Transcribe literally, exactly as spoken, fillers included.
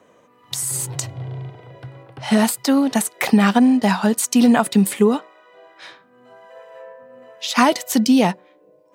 Psst. Hörst du das Knarren der Holzdielen auf dem Flur? Schalt zu dir.